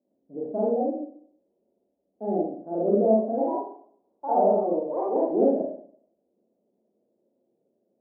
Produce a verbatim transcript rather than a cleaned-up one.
the sunlight and carbon dioxide are around water.